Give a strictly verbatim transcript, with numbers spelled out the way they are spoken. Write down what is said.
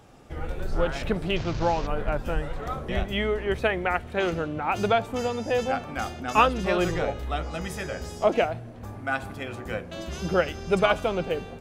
Which competes with rolling, I, I think. Yeah. You, you, you're saying mashed potatoes are not the best food on the table? No, no. no mashed potatoes are good. Let, let me say this. Okay. Mashed potatoes are good. Great. The Tough. best on the table.